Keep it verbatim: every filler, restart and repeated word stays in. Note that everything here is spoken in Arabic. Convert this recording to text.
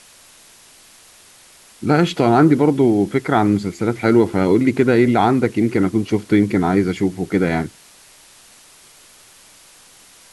لا قشطة، أنا عندي برضو فكرة عن مسلسلات حلوة، فقول لي كده إيه اللي عندك، يمكن أكون شفته، يمكن عايز أشوفه كده يعني.